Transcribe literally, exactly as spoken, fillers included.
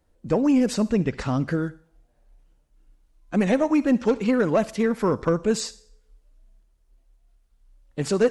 Don't we have something to conquer? I mean, haven't we been put here and left here for a purpose? And so that